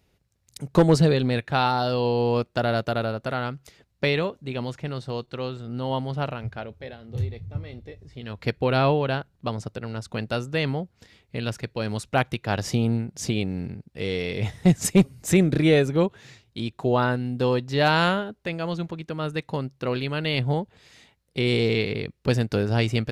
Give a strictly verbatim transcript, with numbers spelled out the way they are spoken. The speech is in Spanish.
cómo se ve el mercado, tarara, tarara, tarara. Pero digamos que nosotros no vamos a arrancar operando directamente, sino que por ahora vamos a tener unas cuentas demo en las que podemos practicar sin, sin, eh, sin, sin riesgo. Y cuando ya tengamos un poquito más de control y manejo, eh, pues entonces ahí sí